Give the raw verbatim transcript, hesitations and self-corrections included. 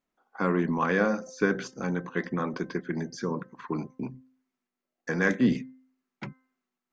Harry Meyer selbst eine prägnante Definition gefunden: Energie.